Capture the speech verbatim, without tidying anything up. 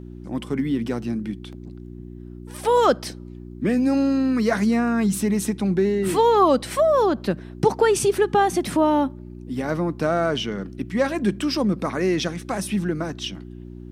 entre lui et le gardien de but. Faute! Mais non, y a rien, il s'est laissé tomber. Faute, faute! Pourquoi il siffle pas cette fois? Il y a avantage. Et puis arrête de toujours me parler, j'arrive pas à suivre le match.